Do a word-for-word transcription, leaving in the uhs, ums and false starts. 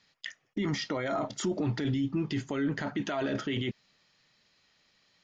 Dem Steuerabzug unterliegen die vollen Kapitalerträge.